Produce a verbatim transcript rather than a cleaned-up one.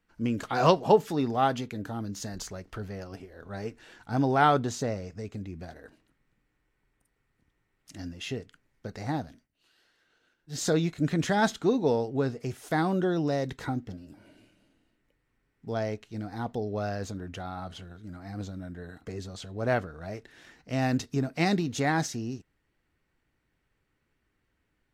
I mean, I hope hopefully logic and common sense like prevail here, right? I'm allowed to say they can do better. And they should, but they haven't. So you can contrast Google with a founder-led company like, you know, Apple was under Jobs, or, you know, Amazon under Bezos or whatever, right? And, you know, Andy Jassy,